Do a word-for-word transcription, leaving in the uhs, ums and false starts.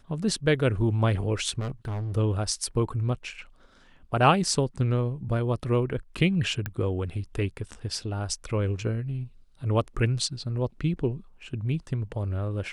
Of this beggar whom my horse smote down thou hast spoken much, but I sought to know by what road a king should go when he taketh his last royal journey, and what princes and what people should meet him upon other